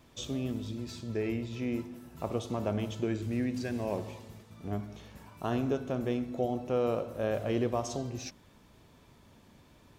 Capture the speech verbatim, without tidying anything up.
suínos, isso desde aproximadamente dois mil e dezenove. Né? Ainda também conta é, a elevação dos